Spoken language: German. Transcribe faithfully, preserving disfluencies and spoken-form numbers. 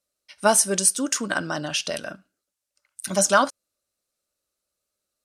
Was würdest du tun an meiner Stelle? Was glaubst